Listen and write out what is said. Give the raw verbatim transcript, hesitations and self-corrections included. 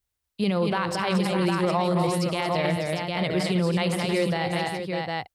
you know, you that know, time was really, we were all in this together. together. And it was, you know, nice to hear that,